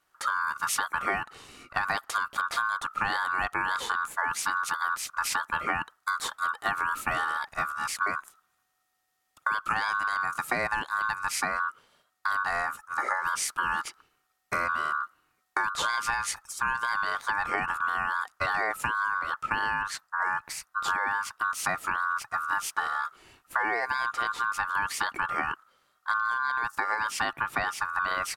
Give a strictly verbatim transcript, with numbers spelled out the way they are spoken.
to the Sacred Heart, and that to continue to pray in reparation for sins against the Sacred Heart each and every Friday of this month. We pray in the name of the Father, and of the Son, and of the Holy Spirit. Amen. O Jesus, through the Immaculate Heart of Mary, I offer you my prayers, works, joys, and sufferings of this day, for all the intentions of your Sacred Heart, in union with the holy sacrifice of the Mass